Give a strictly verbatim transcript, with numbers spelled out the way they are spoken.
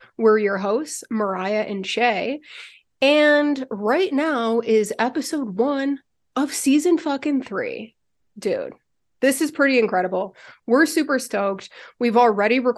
We're your hosts, Mariah and Shay. And right now is episode one of season fucking three. Dude, this is pretty incredible. We're super stoked. We've already recorded